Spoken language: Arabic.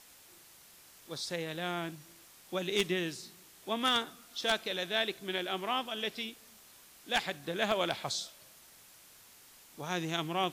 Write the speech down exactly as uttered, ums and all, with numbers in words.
والسيلان والإيدز وما شاكل ذلك من الأمراض التي لا حد لها ولا حصر. وهذه أمراض